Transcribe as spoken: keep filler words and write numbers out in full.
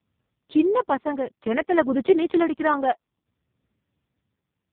சின்ன பசங்க கிணத்துல குதிச்சு நீச்சல் அடிக்கிறாங்க.